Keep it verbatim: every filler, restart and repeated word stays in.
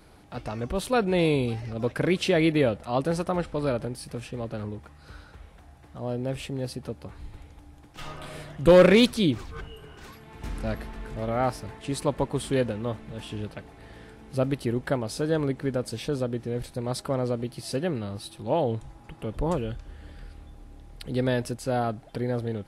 A tam je posledný, lebo kričí jak idiot. Ale ten sa tam už pozerá, ten si to všimol, ten hluk. Ale nevšimne si toto. Do riti! Tak, krása. Číslo pokusu jeden, no, ešte že tak. Zabití ruka má sedem, likvidácia šesť, zabitý nepřítel maskovaná, zabití sedemnásť. Lol, to je pohode. Ideme cca trinásť minút.